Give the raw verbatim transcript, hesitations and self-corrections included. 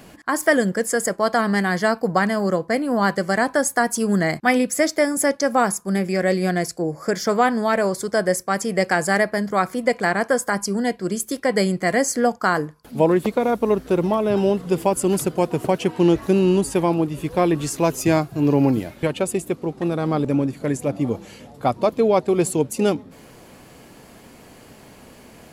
astfel încât să se poată amenaja cu bani europeni o adevărată stațiune. Mai lipsește însă ceva, spune Viorel Ionescu. Hârșova nu are o sută de spații de cazare pentru a fi declarată stațiune turistică de interes local. Valorificarea apelor termale în momentul de față nu se poate face până când nu se va modifica legislația în România. Aceasta este propunerea mea de modificare legislativă, ca toate O A T-urile să obțină